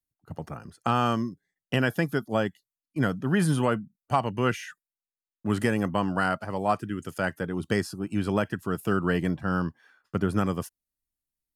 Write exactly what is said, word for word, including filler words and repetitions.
a couple times. Um, and I think that, like, you know, the reasons why Papa Bush was getting a bum rap have a lot to do with the fact that it was basically, he was elected for a third Reagan term, but there's none of the